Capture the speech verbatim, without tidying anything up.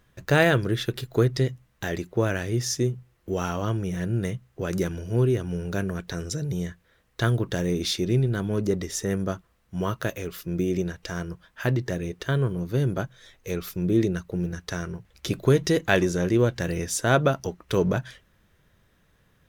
Jakaya Mrisho Kikwete alikuwa rais wa awamu ya nne wa Jamhuri ya Muungano wa Tanzania tangu tarehe ishirini na moja Disemba mwaka elfu mbili na tano hadi tarehe tano Novemba elfu mbili na kumi na tano. Kikwete alizaliwa tarehe saba Oktoba